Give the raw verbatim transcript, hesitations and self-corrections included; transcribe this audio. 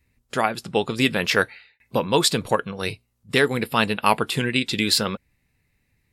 drives the bulk of the adventure. But most importantly, they're going to find an opportunity to do some